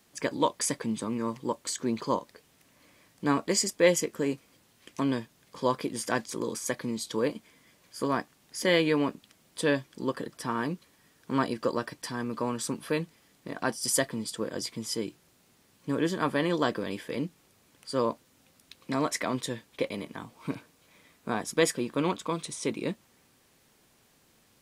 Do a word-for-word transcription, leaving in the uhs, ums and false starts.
to get lock seconds on your lock screen clock. Now this is basically on the clock, it just adds a little seconds to it. So like, say you want to look at the time, and like you've got like a timer going or something, it adds the seconds to it, as you can see. Now it doesn't have any lag or anything, so now let's get on to getting it now. Right, so basically you're going to want to go into Cydia,